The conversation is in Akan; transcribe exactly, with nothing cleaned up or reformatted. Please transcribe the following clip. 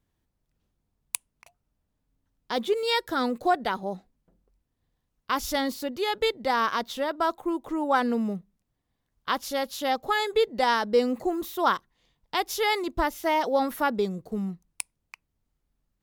Adwinneɛ kanko da hɔ. Ahyɛnsodeɛ bi da atwerɛba kurukuruwa no mu. Akyerɛkyerɛkwan bi da benkum so a ɛkyerɛ nnipa sɛ wɔmfa benkum.